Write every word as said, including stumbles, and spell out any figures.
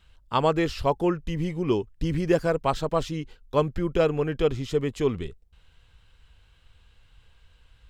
আমাদের সকল টিভিগুলো টিভি দেখার পাশাপাশি কম্পিউটার মনিটর হিসেবে চলবে